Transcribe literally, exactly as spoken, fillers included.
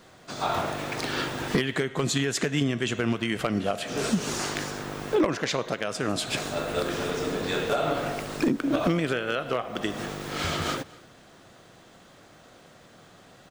Il consigliere Scadini invece per motivi familiari. E non scacciavo a casa, non so. Mi